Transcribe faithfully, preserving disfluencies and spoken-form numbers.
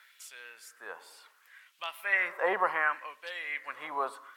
says this. By faith, Abraham obeyed when he was